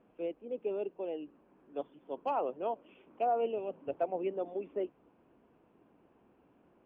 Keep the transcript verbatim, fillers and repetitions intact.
que tiene que ver con el, los hisopados, ¿no? Cada vez lo, lo estamos viendo muy seguido.